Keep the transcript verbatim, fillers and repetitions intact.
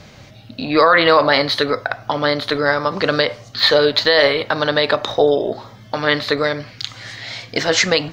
you already know what my Instagram on my Instagram I'm gonna make. So today I'm gonna make a poll on my Instagram if I should make